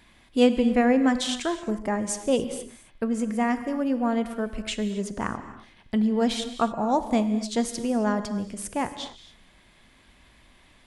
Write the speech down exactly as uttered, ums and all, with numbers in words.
He had been very much struck with Guy's face. It was exactly what he wanted for a picture he was about, and he wished of all things just to be allowed to make a sketch.